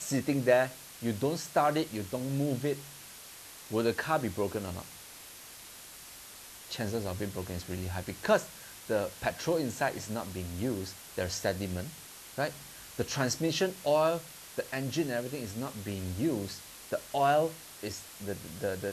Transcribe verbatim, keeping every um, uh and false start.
sitting there, you don't start it, you don't move it, will the car be broken or not? Chances of being broken is really high because the petrol inside is not being used. There's sediment, right? The transmission oil, the engine, everything is not being used. The oil is the the the